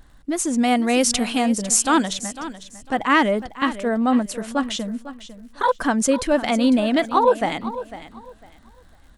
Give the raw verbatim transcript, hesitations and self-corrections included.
Missus Mann raised her hands in astonishment, but added, after a moment's reflection, "How comes he to have any name at all, then?"